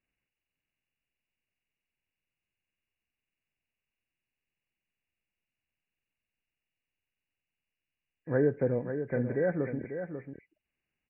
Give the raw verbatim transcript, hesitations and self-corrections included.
Oye, pero Oye, pero ¿tendrías los, ¿tendrías los